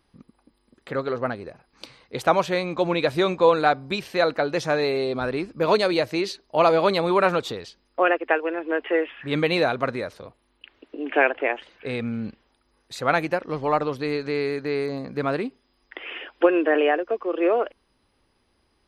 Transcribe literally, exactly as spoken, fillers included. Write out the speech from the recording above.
creo que los van a quitar. Estamos en comunicación con la vicealcaldesa de Madrid, Begoña Villacís. Hola, Begoña, muy buenas noches. Hola, ¿qué tal? Buenas noches. Bienvenida al partidazo. Muchas gracias. Eh, ¿Se van a quitar los volardos de, de, de, de Madrid? Bueno, en realidad lo que ocurrió